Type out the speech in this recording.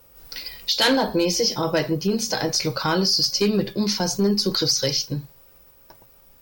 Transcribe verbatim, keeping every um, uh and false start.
Standardmäßig arbeiten Dienste als lokales System mit umfassenden Zugriffsrechten.